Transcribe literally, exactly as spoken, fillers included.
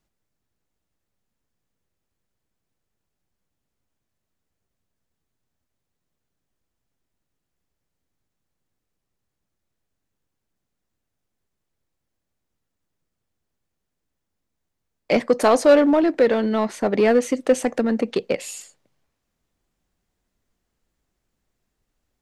He escuchado sobre el mole, pero no sabría decirte exactamente qué es.